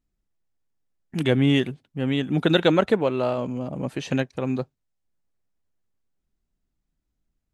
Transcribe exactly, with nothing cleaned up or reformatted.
جميل جميل. ممكن نركب مركب ولا ما ما فيش هناك الكلام ده؟